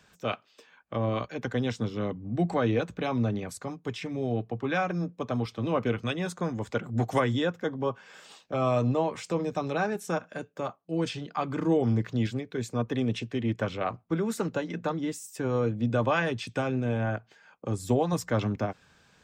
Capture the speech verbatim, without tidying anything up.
Да. Это, конечно же, буквоед, прям на Невском. Почему популярен? Потому что, ну, во-первых, на Невском, во-вторых, буквоед, как бы. Но что мне там нравится, это очень огромный книжный, то есть на три-четыре этажа. Плюсом там есть видовая читальная зона, скажем так.